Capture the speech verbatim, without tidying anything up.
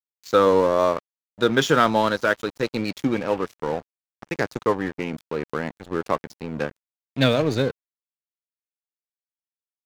So uh, the mission I'm on is actually taking me to an Elder Scroll. I think I took over your gameplay, Brant, because we were talking Steam Deck. No, that was it.